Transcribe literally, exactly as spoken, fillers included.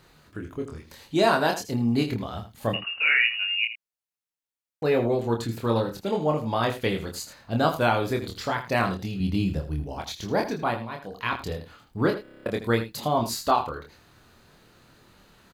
pretty quickly. Yeah, that's Enigma from a World War Two thriller. It's been one of my favorites, enough that I was able to track down the D V D that we watched. Directed by Michael Apted, written by the great Tom Stoppard.